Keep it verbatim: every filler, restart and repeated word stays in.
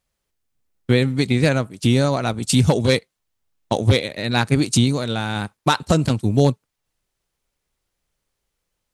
Về vị trí này là vị trí gọi là vị trí hậu vệ. Hậu vệ là cái vị trí gọi là bạn thân thằng thủ môn.